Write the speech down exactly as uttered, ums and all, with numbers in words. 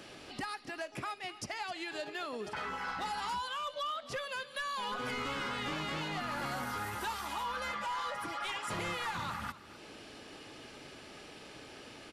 doctor to come and tell you the news. But all I want you to know is the Holy Ghost is here.